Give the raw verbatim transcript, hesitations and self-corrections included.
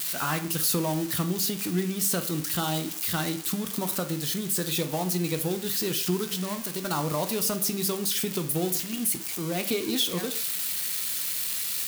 eigentlich so lange keine Musik released hat und keine, keine Tour gemacht hat in der Schweiz. Er ist ja wahnsinnig erfolgreich gewesen, er ist durchgestanden, hat eben auch Radios haben seine Songs gespielt, obwohl es Reggae ist, oder? Ja.